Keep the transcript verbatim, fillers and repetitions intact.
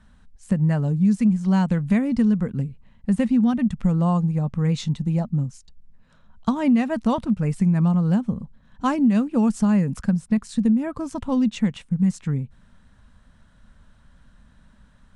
said Nello, using his lather very deliberately, as if he wanted to prolong the operation to the utmost. "I never thought of placing them on a level. I know your science comes next to the miracles of Holy Church for mystery.